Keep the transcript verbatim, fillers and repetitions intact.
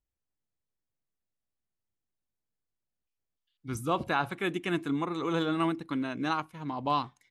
بالظبط، على فكره دي كانت المره الاولى اللي انا وانت كنا نلعب فيها مع بعض.